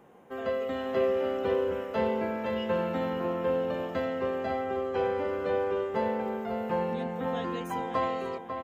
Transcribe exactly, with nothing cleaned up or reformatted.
Yan po ba guys, so